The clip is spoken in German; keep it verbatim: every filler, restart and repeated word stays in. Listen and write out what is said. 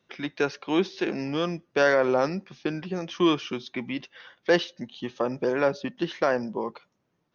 liegt das größte im Nürnberger Land befindliche Naturschutzgebiet Flechtenkiefernwälder südlich Leienburg.